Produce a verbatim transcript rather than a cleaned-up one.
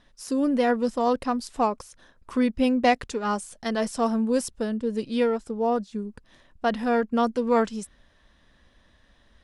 Soon therewithal comes Fox, creeping back to us, and I saw him whisper into the ear of the War Duke, but heard not the word he said.